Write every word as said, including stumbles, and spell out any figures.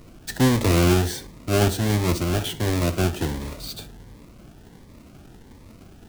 School days, Worsley was a national level gymnast.